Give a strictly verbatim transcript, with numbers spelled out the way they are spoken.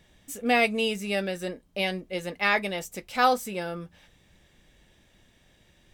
Magnesium is an and is an agonist to calcium.